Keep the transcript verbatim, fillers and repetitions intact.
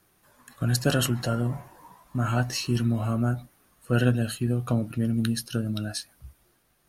Con este resultado, Mahathir Mohamad fue reelegido como primer ministro de Malasia.